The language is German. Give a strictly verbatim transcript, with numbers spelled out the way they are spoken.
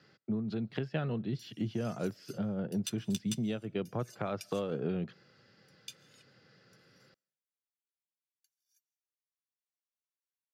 Nun sind Christian und ich hier als äh, inzwischen siebenjährige Podcaster äh,